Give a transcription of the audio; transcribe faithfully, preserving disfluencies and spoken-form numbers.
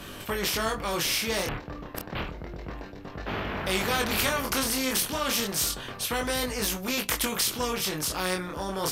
Pretty sharp? Oh shit. Hey, you gotta be careful because of the explosions. Spider-Man is weak to explosions. I'm almost